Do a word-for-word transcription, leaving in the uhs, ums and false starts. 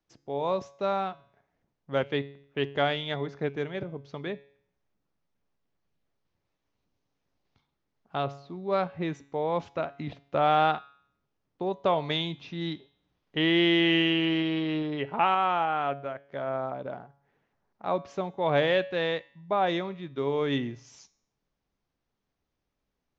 Resposta vai ficar em arroz carreteiro mesmo, opção B? A sua resposta está totalmente errada, cara. A opção correta é baião de dois.